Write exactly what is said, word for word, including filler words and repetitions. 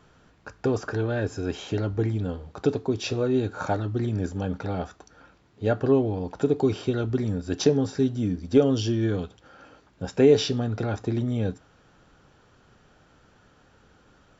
кто скрывается за херобрином? Кто такой человек Харабрин из Minecraft? Я пробовал. Кто такой Херобрин? Зачем он следит? Где он живет? Настоящий Майнкрафт или нет?